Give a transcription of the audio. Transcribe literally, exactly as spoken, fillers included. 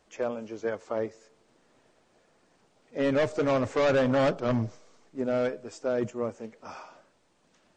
challenges our faith. And often on a Friday night, I'm, you know, at the stage where I think, ah, oh,